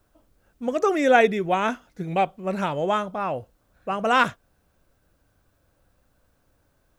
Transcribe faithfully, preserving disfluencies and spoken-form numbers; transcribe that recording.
มันก็ต้องมีอะไรดิวะถึงแบบมาถามว่าว่างเปล่าว่างปะล่ะ